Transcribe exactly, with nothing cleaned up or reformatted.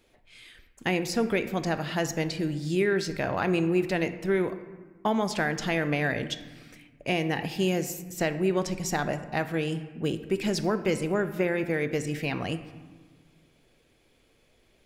I am so grateful to have a husband who years ago, I mean, we've done it through almost our entire marriage, and that he has said, we will take a Sabbath every week because we're busy. We're a very, very busy family.